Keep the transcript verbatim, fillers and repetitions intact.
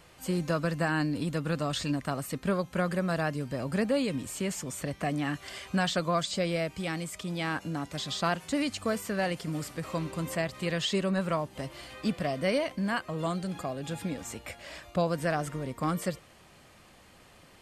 Dobar dan i dobrodošli na talase prvog programa Radio Beograda i emisije Susretanja. Naša gošća je pijanistkinja Nataša Šarčević, koja sa velikim uspehom koncertira širom Evrope i predaje na London College of Music. Povod za razgovor je koncert